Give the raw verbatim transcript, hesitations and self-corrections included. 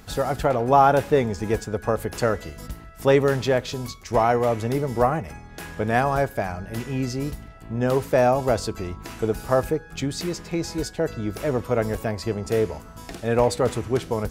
Sir, I've tried a lot of things to get to the perfect turkey. Flavor injections, dry rubs, and even brining. But now I have found an easy, no-fail recipe for the perfect, juiciest, tastiest turkey you've ever put on your Thanksgiving table. And it all starts with Wishbone